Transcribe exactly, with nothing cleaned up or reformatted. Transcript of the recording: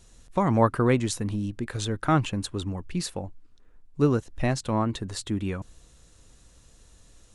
Far more courageous than he, because her conscience was more peaceful, Lilith passed on to the studio.